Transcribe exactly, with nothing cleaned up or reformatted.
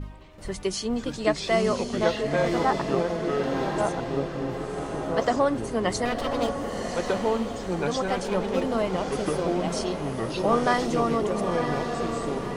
そして心理的虐待を行っていることが明らかになっています。また本日のナショナルキャビネット、子どもたちのポルノへのアクセスを減らし、オンライン上の女性